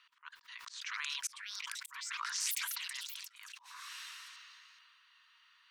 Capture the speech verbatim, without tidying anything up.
extreme restless